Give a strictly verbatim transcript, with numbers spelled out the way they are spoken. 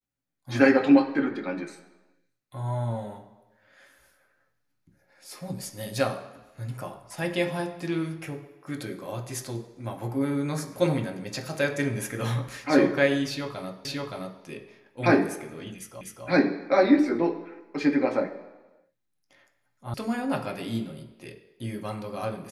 時代が止まってるって感じです。ああ、そうですね。じゃあ、何か最近流行ってる曲というかアーティスト、まあ僕の好みなんでめっちゃ偏ってるんですけど、はい。紹介しようかな、しようかなって思はい。うんですけど、いいですか？いいですか？はい。あ、いいですよ。どう、教えてください。あ、人真夜中でいいのにっていうバンドがあるんです